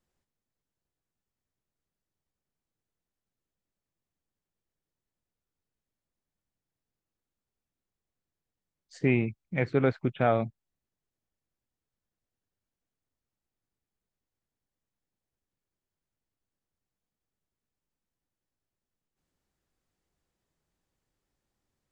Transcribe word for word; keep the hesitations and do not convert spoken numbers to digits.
Sí, eso lo he escuchado.